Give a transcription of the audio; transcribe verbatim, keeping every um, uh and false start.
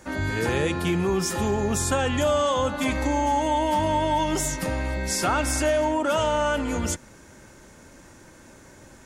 Εκείνους τους αλλιώτικους σαν σε ουράνιους